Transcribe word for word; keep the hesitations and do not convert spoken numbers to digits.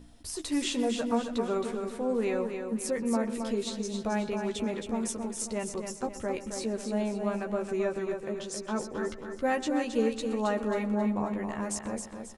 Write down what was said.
Substitution of the octavo for the folio, and certain modifications in binding which made it possible to stand books upright instead of laying one above the other with edges outward, gradually gave to the library a more modern aspect.